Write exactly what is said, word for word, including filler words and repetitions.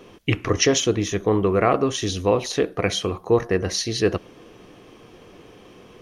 Il processo di secondo grado si svolse presso la Corte d'Assise d'Appello.